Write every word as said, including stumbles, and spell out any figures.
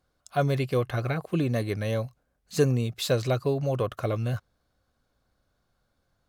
आमेरिकायाव थाग्रा खुलि नागिरनायाव जोंनि फिसाज्लाखौ मदद खालामनो